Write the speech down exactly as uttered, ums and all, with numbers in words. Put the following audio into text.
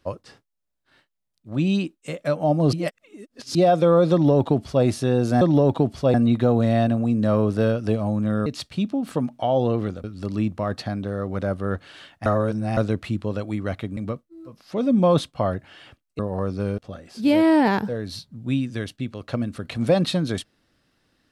We almost, yeah, yeah, there are the local places and the local place, and you go in and we know the, the owner. It's people from all over, the, the lead bartender or whatever, or and other people that we recognize. But, but for the most part, or the place. Yeah. There, there's, we, there's people come in for conventions. There's